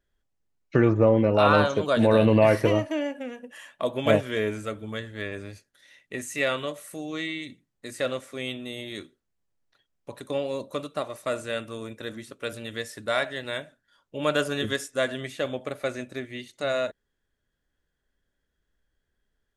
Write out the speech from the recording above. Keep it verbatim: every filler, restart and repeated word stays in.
Frozone lá, Ah, eu não você gosto de morou no neve. norte lá. Algumas É. vezes, algumas vezes. Esse ano eu fui. Esse ano eu fui em. Porque com- quando eu estava fazendo entrevista para as universidades, né? Uma das universidades me chamou para fazer entrevista